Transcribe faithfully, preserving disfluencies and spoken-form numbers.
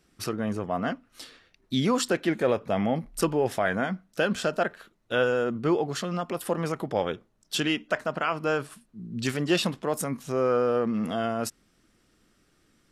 zorganizowane. I już te kilka lat temu, co było fajne, ten przetarg e, był ogłoszony na platformie zakupowej. Czyli tak naprawdę dziewięćdziesiąt procent e,